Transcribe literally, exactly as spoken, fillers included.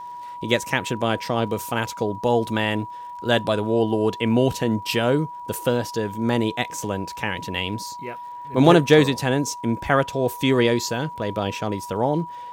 He gets captured by a tribe of fanatical bald men, led by the warlord Immortan Joe, the first of many excellent character names. Yep. When one of Joe's lieutenants, Imperator Furiosa, played by Charlize Theron,